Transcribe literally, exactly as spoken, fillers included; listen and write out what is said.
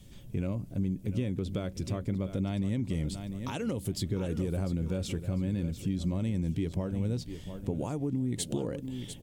You know, I mean, again, it goes back to talking about the nine a.m. games. I don't know if it's a good idea to have an investor come in and infuse money and then be a partner with us, but why wouldn't we explore it?